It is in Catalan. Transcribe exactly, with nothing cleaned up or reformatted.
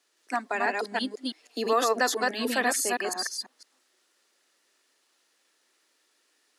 temperat, humit i bosc de coníferes seques.